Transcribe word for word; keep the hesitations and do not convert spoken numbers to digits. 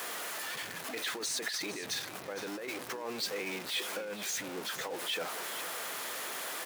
It was succeeded by the Late Bronze Age Urnfield culture.